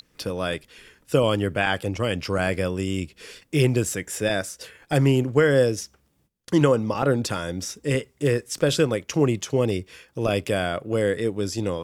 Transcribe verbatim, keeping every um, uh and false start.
to like throw on your back and try and drag a league into success. I mean, whereas, you know, in modern times, it, it especially in like twenty twenty, like uh, where it was, you know,